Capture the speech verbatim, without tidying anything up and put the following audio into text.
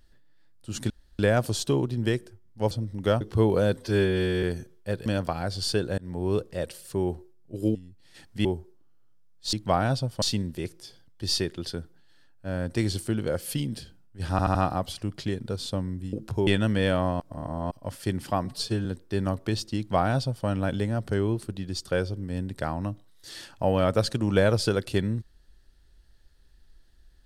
Du skal lære at forstå din vægt, hvorfor den gør. På at, øh, at med at veje sig selv er en måde at få ro. Vi ikke vejer sig for sin vægtbesættelse. Uh, det kan selvfølgelig være fint. Vi har absolut klienter, som vi på ender med at, at, at finde frem til, at det er nok bedst, de ikke vejer sig for en længere periode, fordi det stresser dem, end det gavner. Og uh, der skal du lære dig selv at kende.